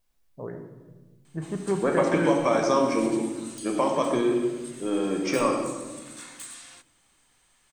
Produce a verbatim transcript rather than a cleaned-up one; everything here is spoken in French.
Oui. D'ici peu, Ouais, parce que toi, par quelques... exemple, je ne je ne pense pas que euh, tu as